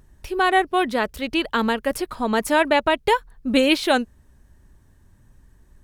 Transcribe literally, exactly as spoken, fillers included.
লাথি মারার পর যাত্রীটির আমার কাছে ক্ষমা চাওয়ার ব্যাপারটা বেশ সন্তোষজনক।